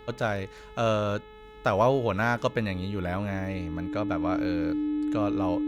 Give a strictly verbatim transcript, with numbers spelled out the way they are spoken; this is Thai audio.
เข้าใจเออแต่ว่าหัวหน้าก็เป็นอย่างนี้อยู่แล้วไงมันก็แบบว่าเออก็เรา